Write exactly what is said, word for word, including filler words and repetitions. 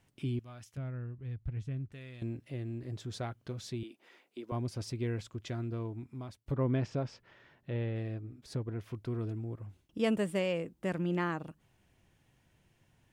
y va a estar eh, presente en, en, en sus actos y, y vamos a seguir escuchando más promesas eh, sobre el futuro del muro. Y antes de terminar,